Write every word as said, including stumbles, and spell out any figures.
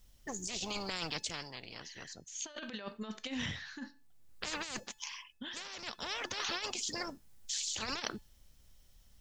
Zihninden geçenleri yazıyorsun. Sarı bloknot gibi. Evet. Yani orada hangisinin sana